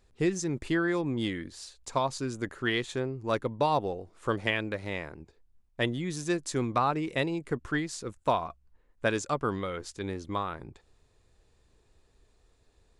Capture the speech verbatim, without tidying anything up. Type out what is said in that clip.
His imperial muse tosses the creation like a bauble from hand to hand, and uses it to embody any caprice of thought that is uppermost in his mind.